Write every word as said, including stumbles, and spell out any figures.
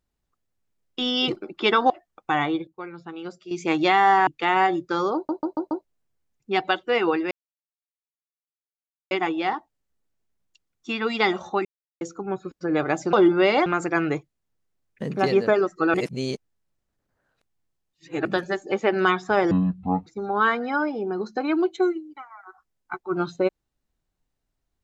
Y quiero volar para ir con los amigos que hice allá, y todo. Y aparte de volver allá, quiero ir al Holi, es como su celebración. Volver más grande. Entiendo. La fiesta de los colores. Entiendo. Entonces es en marzo del próximo año y me gustaría mucho ir a, a conocer